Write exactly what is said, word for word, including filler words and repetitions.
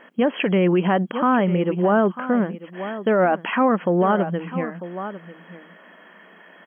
Yesterday we had pie made of wild currants. There are a powerful lot of them here.